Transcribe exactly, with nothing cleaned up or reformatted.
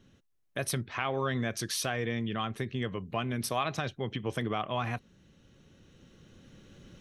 That's empowering. That's exciting. You know, I'm thinking of abundance. A lot of times when people think about, oh, I have